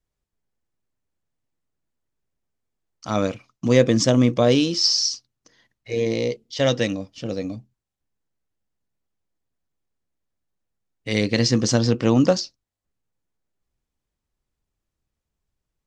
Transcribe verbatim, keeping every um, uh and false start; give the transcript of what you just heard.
A ver, voy a pensar mi país. Eh, ya lo tengo, ya lo tengo. Eh, ¿querés empezar a hacer preguntas?